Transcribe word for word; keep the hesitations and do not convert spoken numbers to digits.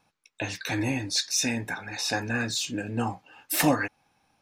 Elle connaît un succès international sous le nom Foreigner.